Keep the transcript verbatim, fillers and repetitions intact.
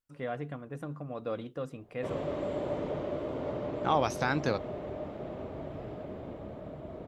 que básicamente son como Doritos sin queso. No, bastante.